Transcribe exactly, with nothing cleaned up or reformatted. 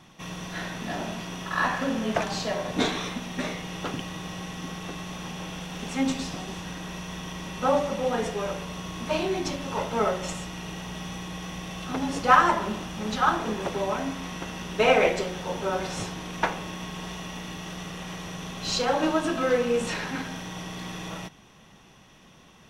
No, I couldn't leave my shelter. It's interesting. Both the boys were very difficult births. Almost died when Jonathan was born. Very difficult births. Shelby was a breeze.